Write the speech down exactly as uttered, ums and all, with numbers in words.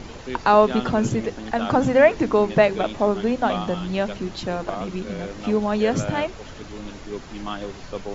I will be consider I'm considering to go back, but probably not in the near future, but maybe in a few more years' time.